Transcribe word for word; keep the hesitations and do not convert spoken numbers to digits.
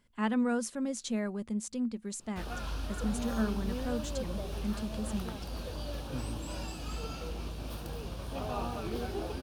Adam rose from his chair with instinctive respect as Mister Irwin approached him and took his hand.